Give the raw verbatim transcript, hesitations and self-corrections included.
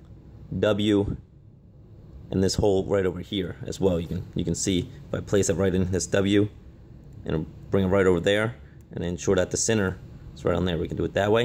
W, and this hole right over here as well. You can you can see if I place it right in this W and bring it right over there and ensure that the center is right on there. We can do it that way.